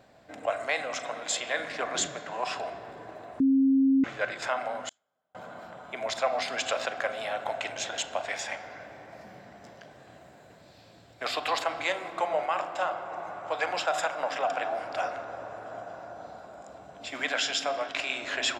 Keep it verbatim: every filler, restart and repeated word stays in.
o al menos con el silencio respetuoso, solidarizamos y mostramos nuestra cercanía con quienes les padecen. Nosotros también, como Marta, podemos hacernos la pregunta: si hubieras estado aquí, Jesús,